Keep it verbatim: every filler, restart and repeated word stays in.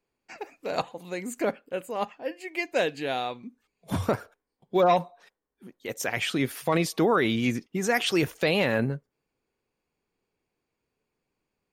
The All Things Car. That's all. How did you get that job? Well, it's actually a funny story. He's, he's actually a fan